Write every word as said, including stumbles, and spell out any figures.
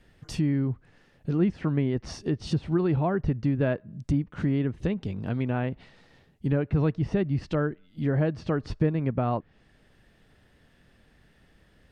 to, at least for me, it's it's just really hard to do that deep creative thinking. I mean, I, you know, because like you said, you start, your head starts spinning about